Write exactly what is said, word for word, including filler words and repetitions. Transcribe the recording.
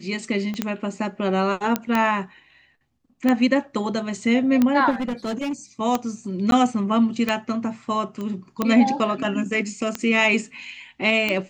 dias que a gente vai passar para lá para para a vida toda, vai ser memória para a vida Verdade. toda. E as fotos, nossa, não vamos tirar tanta foto quando a gente colocar nas redes sociais, é,